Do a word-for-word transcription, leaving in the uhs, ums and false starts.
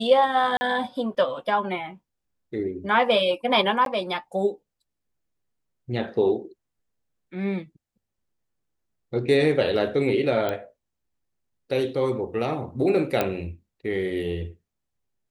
uh, hình tượng cho ông nè. Ừ. Nói về cái này, nó nói về nhạc cụ. Nhạc cụ. Ừ. Ok, vậy là tôi nghĩ là tay tôi một lá hoặc bốn năm cành thì